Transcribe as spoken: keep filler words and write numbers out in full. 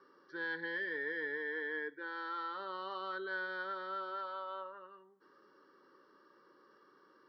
شهد